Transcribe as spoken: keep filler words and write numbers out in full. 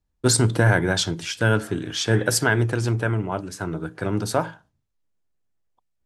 القسم بتاعك ده عشان تشتغل في الإرشاد، أسمع إن أنت لازم تعمل معادلة سنة، ده الكلام ده صح؟